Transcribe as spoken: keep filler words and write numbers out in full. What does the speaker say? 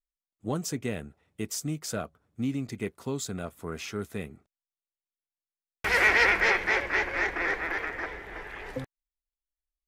Once again, it sneaks up, needing to get close enough for a sure thing.